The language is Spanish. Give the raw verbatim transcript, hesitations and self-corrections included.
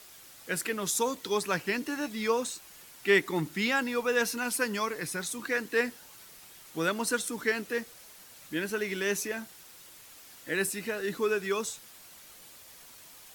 es que nosotros, la gente de Dios, que confían y obedecen al Señor, es ser su gente. Podemos ser su gente. Vienes a la iglesia, eres hija, hijo de Dios.